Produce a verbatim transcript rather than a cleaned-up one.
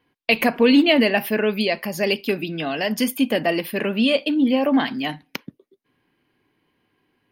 È capolinea della ferrovia Casalecchio-Vignola gestita dalle Ferrovie Emilia-Romagna.